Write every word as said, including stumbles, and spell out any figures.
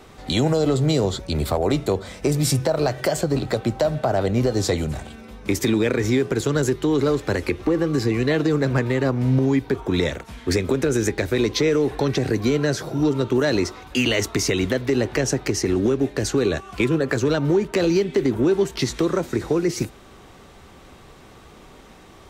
Y uno de los míos, y mi favorito, es visitar la casa del capitán para venir a desayunar. Este lugar recibe personas de todos lados para que puedan desayunar de una manera muy peculiar. Pues encuentras desde café lechero, conchas rellenas, jugos naturales y la especialidad de la casa, que es el huevo cazuela, que es una cazuela muy caliente de huevos, chistorra, frijoles y